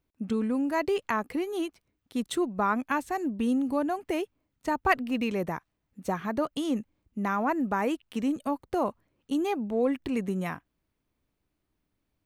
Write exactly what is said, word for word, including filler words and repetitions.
ᱰᱩᱞᱩᱝ ᱜᱟᱹᱰᱤ ᱟᱹᱠᱷᱨᱤᱧᱤᱡ ᱠᱤᱪᱷᱩ ᱵᱟᱝ ᱟᱥᱟᱱ ᱵᱤᱱ ᱜᱚᱱᱚᱝ ᱛᱮᱭ ᱪᱟᱯᱟᱫ ᱜᱤᱰᱤ ᱞᱮᱫᱟ ᱡᱟᱦᱟᱸ ᱫᱚ ᱤᱧ ᱱᱟᱣᱟᱱ ᱵᱟᱭᱤᱠ ᱠᱤᱨᱤᱧ ᱚᱠᱛᱚ ᱤᱧᱮ ᱵᱳᱞᱴ ᱞᱤᱫᱤᱧᱟ ᱾